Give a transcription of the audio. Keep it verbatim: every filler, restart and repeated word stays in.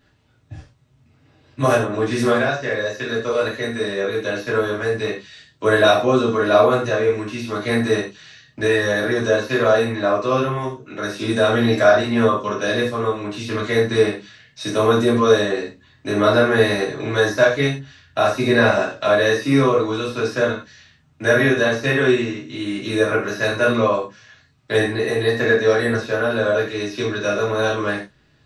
Bueno, muchísimas gracias, agradecerle a toda la gente de Río Tercero, obviamente, por el apoyo, por el aguante. Había muchísima gente de Río Tercero ahí en el autódromo. Recibí también el cariño por teléfono, muchísima gente se tomó el tiempo de, de mandarme un mensaje. Así que nada, agradecido, orgulloso de ser de Río Tercero y, y, y de representarlo en, en esta categoría nacional. La verdad que siempre tratamos de darme